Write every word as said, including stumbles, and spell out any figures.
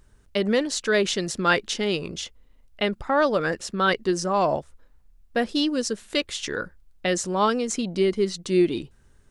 Administrations might change, and parliaments might dissolve, but he was a fixture as long as he did his duty.